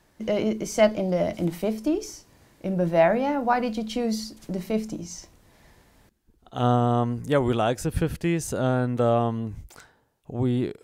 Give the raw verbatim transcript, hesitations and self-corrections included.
Uh, it's set in the in the fifties in Bavaria. Why did you choose the fifties? Um, yeah, we like the fifties, and um, we